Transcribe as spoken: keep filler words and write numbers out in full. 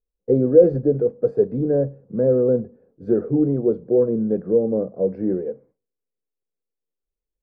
A resident of Pasadena, Maryland, Zerhouni was born in Nedroma, Algeria.